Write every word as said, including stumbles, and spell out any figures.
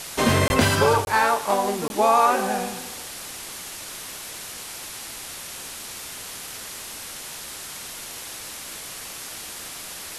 Go out on the water.